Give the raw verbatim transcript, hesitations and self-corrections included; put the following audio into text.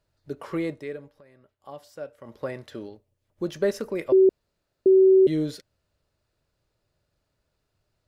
the create datum plane offset from plane tool, which basically use